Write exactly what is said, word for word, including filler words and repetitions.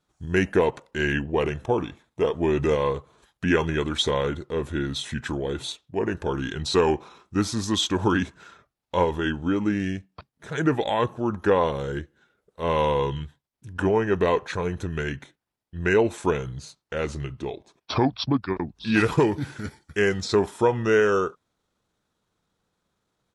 make up a wedding party that would uh, be on the other side of his future wife's wedding party. And so this is the story of a really kind of awkward guy um, going about trying to make male friends as an adult. Totes my goats. You know, and so from there,